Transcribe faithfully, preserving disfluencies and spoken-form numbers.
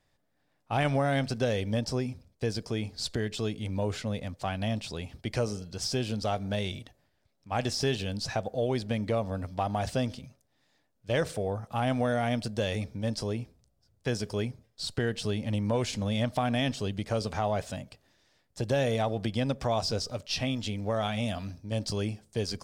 I am where I am today, mentally, physically, spiritually, emotionally, and financially because of the decisions I've made. My decisions have always been governed by my thinking. Therefore, I am where I am today, mentally, physically, spiritually, and emotionally, and financially because of how I think. Today, I will begin the process of changing where I am mentally, physically,